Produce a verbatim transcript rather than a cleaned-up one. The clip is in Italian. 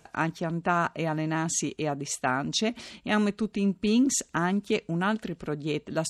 a chiantà e allenarsi e a distanza, e hanno messo in pins anche un altro progetto, la